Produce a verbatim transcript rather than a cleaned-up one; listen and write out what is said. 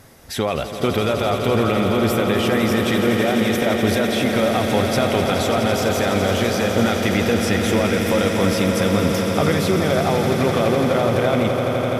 sexuală. Totodată, actorul în vârstă de șaizeci și doi de ani este acuzat și că a forțat o persoană să se angajeze în activități sexuale fără consimțământ. Agresiunile au avut loc la Londra între anii